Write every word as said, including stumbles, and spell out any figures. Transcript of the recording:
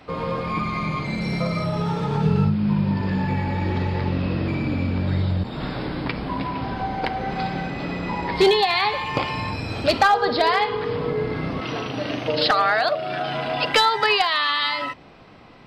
Sino yan? May tao ba dyan? Charles? Ikaw ba yan?